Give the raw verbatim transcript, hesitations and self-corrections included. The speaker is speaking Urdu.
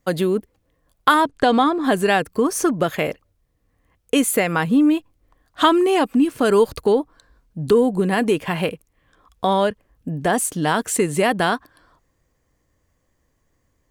موجود آپ تمام حضرات کو صبح بخیر۔ اس سہ ماہی میں ہم نے اپنی فروخت کو دو گنا دیکھا ہے اور دس لاکھ سے زیادہ